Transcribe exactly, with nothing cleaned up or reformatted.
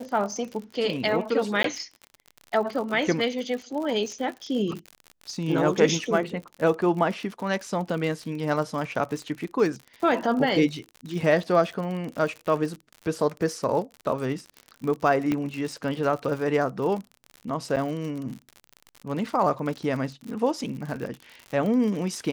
falo assim porque Sim, é outros... o que eu mais, é o que eu mais que... vejo de influência aqui. Sim, não é o que a gente mais tem, é o que eu mais tive conexão também, assim, em relação a chapa, esse tipo de coisa. Foi, também. Porque de, de resto, eu acho que eu não. Acho que talvez o pessoal do PSOL, talvez. Meu pai, ele um dia se candidatou a vereador. Nossa, é um. Vou nem falar como é que é, mas. Vou sim, na realidade. É um, um esquema